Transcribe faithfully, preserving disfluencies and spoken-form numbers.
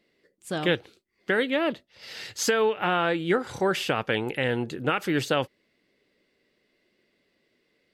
So good. Very good. So uh, you're horse shopping, and not for yourself.